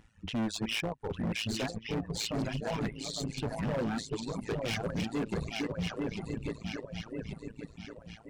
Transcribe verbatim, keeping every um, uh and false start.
To use a shovel to exactly the same place to throw out the rubbish.